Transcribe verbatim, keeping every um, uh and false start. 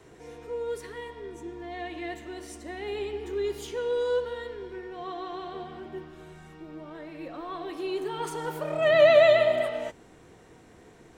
Whose hands there yet were stained with human blood? Why are ye thus afraid?